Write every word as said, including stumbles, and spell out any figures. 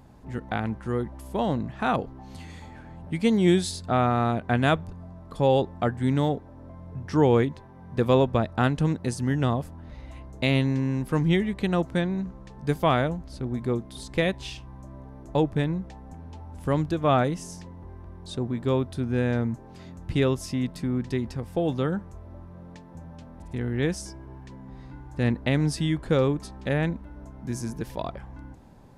your Android phone. How? You can use uh, an app called Arduino Droid, developed by Anton Smirnov, and from here you can open the file. So we go to Sketch, open, from device, so we go to the P L C two data folder, here it is, then M C U code, and this is the file.